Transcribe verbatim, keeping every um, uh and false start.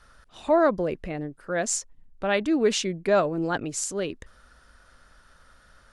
"Horribly," panted Chris, "but I do wish you'd go and let me sleep."